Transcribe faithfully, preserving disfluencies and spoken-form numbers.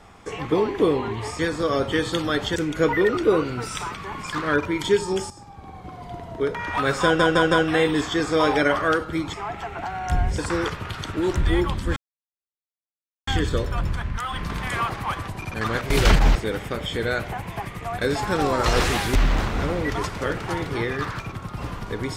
Boom booms. Jizzle, I'll jizzle my chism kaboom booms. Some R P jizzles. What? My son, no, no, no, name is Jizzle. I got an R P jizzle. Whoop whoop for shizzle. There might be like he's gonna fuck shit up. I just kind of want to R P G. I don't know, we just park right here. There'd be